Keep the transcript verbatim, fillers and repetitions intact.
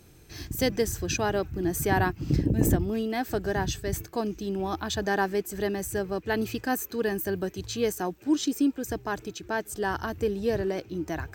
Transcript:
Se desfășoară până seara, însă mâine Făgăraș Fest continuă, așadar aveți vreme să vă planificați ture în sălbăticie sau pur și simplu să participați la atelierele Interact.